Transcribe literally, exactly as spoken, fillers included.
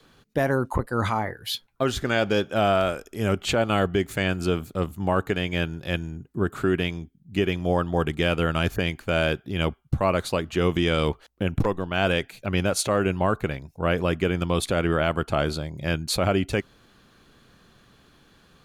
better, quicker hires. I was just going to add that, uh, you know, Chad and I are big fans of of marketing and, and recruiting getting more and more together. And I think that, you know, products like Joveo and programmatic, I mean, that started in marketing, right? Like getting the most out of your advertising. And so how do you take